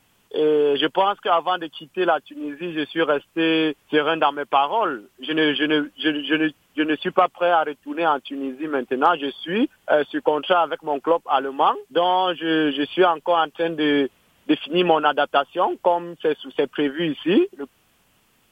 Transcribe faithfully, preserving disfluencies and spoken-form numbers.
Et je pense qu'avant de quitter la Tunisie, je suis resté serein dans mes paroles. Je ne, je ne, je, je ne, je ne suis pas prêt à retourner en Tunisie maintenant. Je suis euh, sur contrat avec mon club allemand, dont je, je suis encore en train de, de finir mon adaptation, comme c'est, c'est prévu ici. Le